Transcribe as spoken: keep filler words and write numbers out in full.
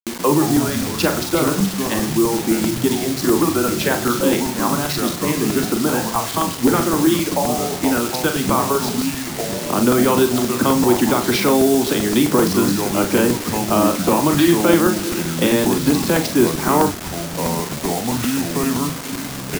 overviewing chapter seven, and we'll be getting into a little bit of chapter eight. Now, I'm going to ask you to stand in just a minute. We're not going to read all, you know, seventy-five verses. I know y'all didn't come with your Doctor Scholl's and your knee braces, okay? Uh, so I'm going to do you a favor, and this text is powerful. Uh, so I'm going to do you a favor.